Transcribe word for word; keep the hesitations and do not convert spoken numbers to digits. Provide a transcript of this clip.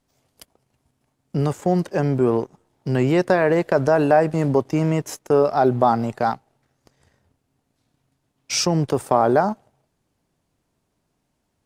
Në fund e mbyll, në Jeta e Re ka dalë lajmi i botimit të Albanika. Shumë të fala,